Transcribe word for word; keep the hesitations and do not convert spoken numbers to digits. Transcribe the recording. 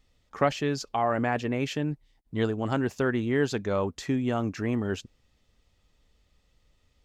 crushes our imagination. Nearly one hundred thirty years ago, two young dreamers